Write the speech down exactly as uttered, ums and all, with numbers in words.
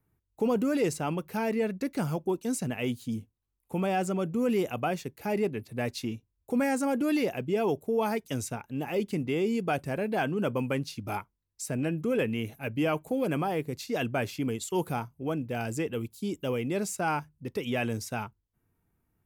kuma dole ya samu kariyar dukkan haƙoƙinsa na aiki, kuma ya zama dole a ba shi kariyar da ta dace, kuma ya zama dole a biya wa kowa haƙƙinsa na aikin da ya yi ba tare da nuna bambanci ba. Sannan dole ne a biya kowane ma'aikaci albashi mai tsoka wanda zai ɗauki ɗawainiyarsa da ta iyalinsa.